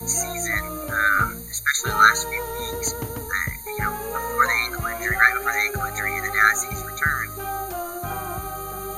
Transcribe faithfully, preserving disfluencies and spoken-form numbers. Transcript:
season, um, especially the last few weeks, uh, you know, before the ankle injury, right before the ankle injury and then as he's returned.